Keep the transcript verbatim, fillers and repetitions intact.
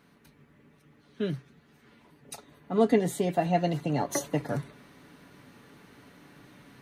Hmm. I'm looking to see if I have anything else thicker.